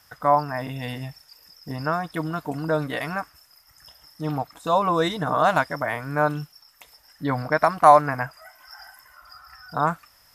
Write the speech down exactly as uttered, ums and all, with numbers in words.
con này thì thì nói chung nó cũng đơn giản lắm. Nhưng một số lưu ý nữa là các bạn nên dùng cái tấm tôn này nè. Đó,